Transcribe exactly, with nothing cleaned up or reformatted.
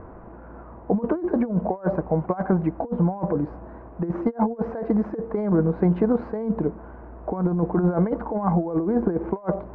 O motorista de um Corsa com placas de Cosmópolis descia a rua sete de setembro, no sentido centro, quando no cruzamento com a rua Luiz Lefloc,